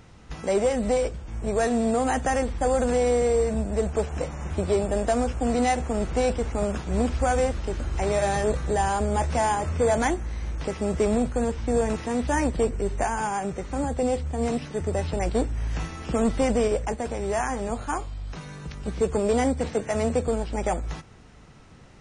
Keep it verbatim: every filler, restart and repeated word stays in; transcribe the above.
La idea es de igual no matar el sabor de, del postre, así que intentamos combinar con té que son muy suaves, que hay la marca Cellaman, que es un té muy conocido en Francia y que está empezando a tener también su reputación aquí. Son té de alta calidad en hoja y se combinan perfectamente con los macarons.